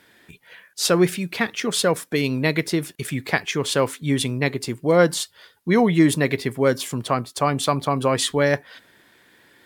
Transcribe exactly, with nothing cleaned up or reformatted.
So if you catch yourself being negative, if you catch yourself using negative words, we all use negative words from time to time. Sometimes I swear.